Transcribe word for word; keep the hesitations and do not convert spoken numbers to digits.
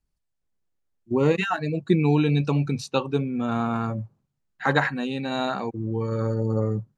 ويعني ممكن نقول إن أنت ممكن تستخدم آه، حاجة حنينة أو